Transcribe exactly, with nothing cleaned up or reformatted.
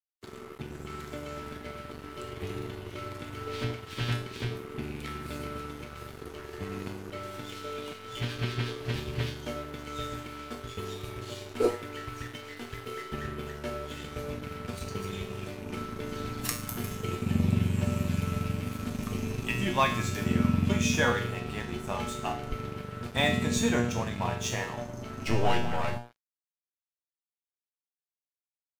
If you like this video, please share it and give me a thumbs up. And consider joining my channel. Join my